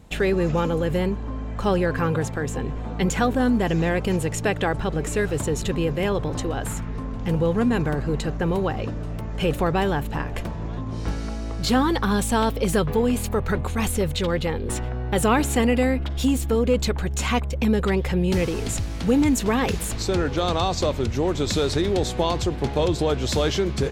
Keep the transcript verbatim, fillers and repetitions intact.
country we want to live in? Call your congressperson and tell them that Americans expect our public services to be available to us, and we'll remember who took them away. Paid for by LeftPAC. Jon Ossoff is a voice for progressive Georgians. As our senator, he's voted to protect immigrant communities, women's rights. Senator Jon Ossoff of Georgia says he will sponsor proposed legislation to